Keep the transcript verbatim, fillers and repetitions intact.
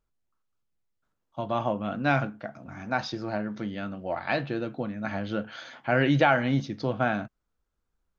好吧，好吧，那感，哎，那习俗还是不一样的。我还觉得过年的还是还是一家人一起做饭。